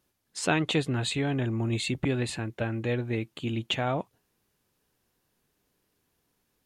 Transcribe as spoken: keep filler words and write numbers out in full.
Sánchez nació en el municipio de Santander de Quilichao.